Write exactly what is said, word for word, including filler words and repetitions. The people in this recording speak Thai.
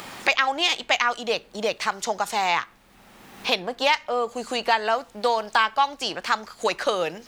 ไปเอาเนี่ยไปเอาอีเด็กอีเด็กทำชงกาแฟอะเห็นเมื่อกี้เออคุยคุยกันแล้วโดนตากล้องจีบแล้วทำขวยเขิน